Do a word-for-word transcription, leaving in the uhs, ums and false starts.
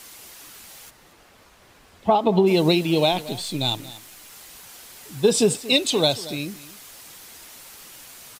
Probably a radioactive tsunami. This is interesting